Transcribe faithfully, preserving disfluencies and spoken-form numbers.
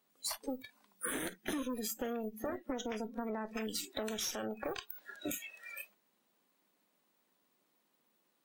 Тут дістається, можна заправляти в ту машинку.